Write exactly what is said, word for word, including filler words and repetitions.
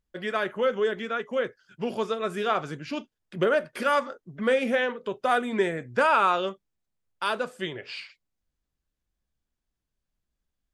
יגיד I quit והוא יגיד I quit והוא חוזר לזירה, וזה פשוט באמת קרב מייהם טוטלי נהדר עד הפיניש.